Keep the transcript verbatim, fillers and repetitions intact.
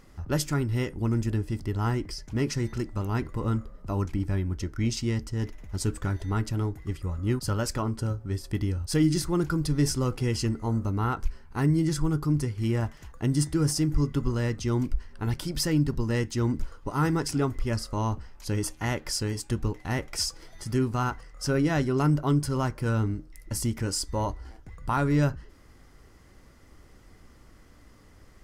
Let's try and hit one hundred fifty likes. Make sure you click the like button, that would be very much appreciated, and subscribe to my channel if you are new. So let's get on to this video. So you just want to come to this location on the map, and you just want to come to here and just do a simple double air jump. And I keep saying double air jump, but I'm actually on P S four, so it's X, so it's double X to do that. So yeah, you land onto like um, a secret spot barrier.